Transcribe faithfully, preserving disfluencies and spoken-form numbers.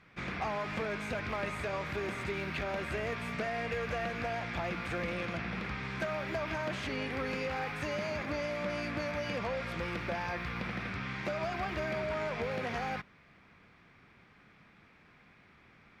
I'll protect my self-esteem, cause it's better than that pipe dream. Don't know how she'd react, it really, really holds me back. Though I wonder what would happen